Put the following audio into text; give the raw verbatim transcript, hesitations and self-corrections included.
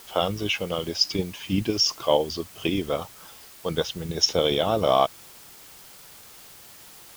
Fernsehjournalistin Fides Krause-Brewer und des Ministerialrates